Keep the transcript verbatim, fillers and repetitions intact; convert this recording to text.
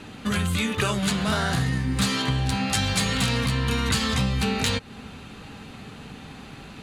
If you don't mind.